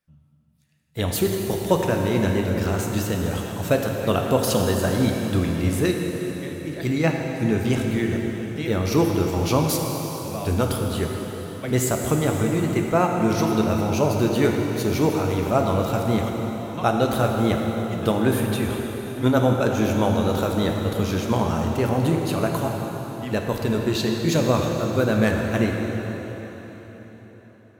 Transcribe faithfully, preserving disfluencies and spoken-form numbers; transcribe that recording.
Et ensuite, pour proclamer une année de grâce du Seigneur. En fait, dans la portion d'Ésaïe d'où il lisait, il y a une virgule et un jour de vengeance de notre Dieu. Mais sa première venue n'était pas le jour de la vengeance de Dieu. Ce jour arrivera dans notre avenir. Pas notre avenir, dans le futur. Nous n'avons pas de jugement dans notre avenir. Notre jugement a été rendu sur la croix. Il a porté nos péchés. Puis-je avoir un bon amen? Allez.